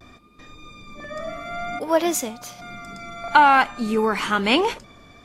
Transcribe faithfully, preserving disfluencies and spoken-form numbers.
What is it? Uh, you're humming?